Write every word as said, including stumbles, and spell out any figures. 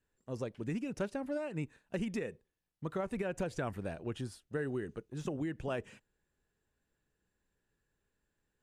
I was like, well, did he get a touchdown for that? And he uh, he did. McCarthy got a touchdown for that, which is very weird, but it's just a weird play.